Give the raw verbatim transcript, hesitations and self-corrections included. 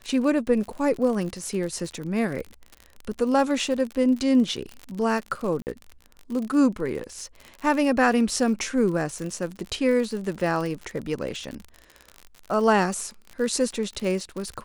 She would have been quite willing to see her sister married, but the lover should have been dingy, black-coated, lugubrious, having about him some true essence of the tears of the valley of tribulation. Alas, her sister's taste was